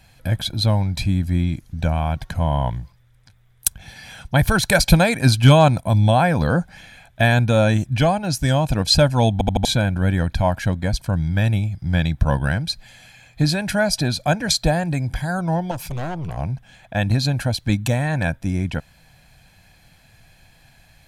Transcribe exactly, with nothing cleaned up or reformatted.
x zone t v dot com. My first guest tonight is John Myler, and uh, John is the author of several books and radio talk show guest for many, many programs. His interest is understanding paranormal phenomenon, and his interest began at the age of